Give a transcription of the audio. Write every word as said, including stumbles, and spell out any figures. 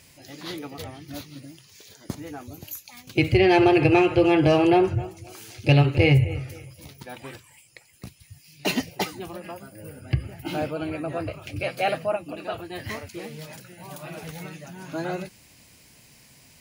Itri naman gemang tungan daun nam galam teh. Baik orang kita pandai, kayak orang kita.